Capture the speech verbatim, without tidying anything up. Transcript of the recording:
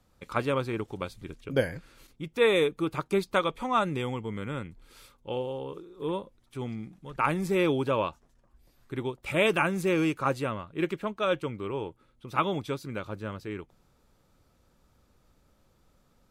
가지야마 세이로코 말씀드렸죠. 네. 이때 그 다케시타가 평화한 내용을 보면은 어, 어, 좀 뭐 난세의 오자와 그리고 대난세의 가지야마 이렇게 평가할 정도로 좀 사고뭉치였습니다. 가지야마 세이로코.